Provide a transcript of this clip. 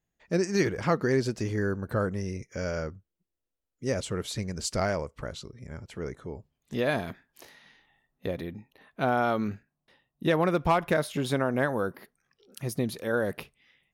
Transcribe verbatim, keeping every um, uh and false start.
And dude, how great is it to hear McCartney, uh, yeah, sort of sing in the style of Presley? You know, it's really cool. Yeah. Yeah, dude. Um, yeah, one of the podcasters in our network, his name's Eric.